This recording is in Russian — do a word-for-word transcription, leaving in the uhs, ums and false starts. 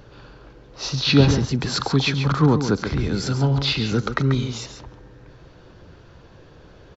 Сейчас я тебе скотчем рот заклею, замолчи, заткнись.